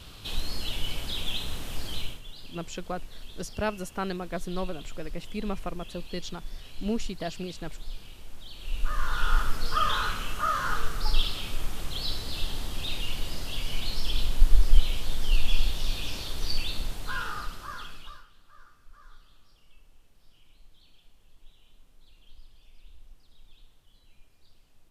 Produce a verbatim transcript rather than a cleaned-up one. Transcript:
na przykład sprawdza stany magazynowe, na przykład jakaś firma farmaceutyczna musi też mieć na przykład